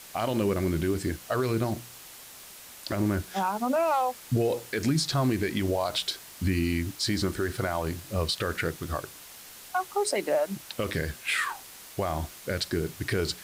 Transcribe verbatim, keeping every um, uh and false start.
I don't know what I'm going to do with you. I really don't. I don't know. I don't know. Well, at least tell me that you watched the season three finale of Star Trek Picard. Of course I did. Okay. Wow, that's good, because